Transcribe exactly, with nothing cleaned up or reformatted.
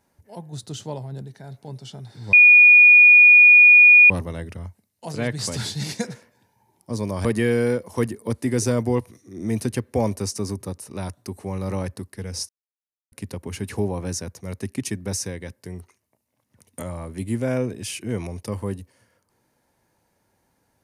augusztus valahanyadikán pontosan. Marvalegra. Az is biztos, igen. Azon, hogy, hogy ott igazából, mint hogyha pont ezt az utat láttuk volna rajtuk keresztül kitapos, hogy hova vezet. Mert egy kicsit beszélgettünk a Vigivel, és ő mondta, hogy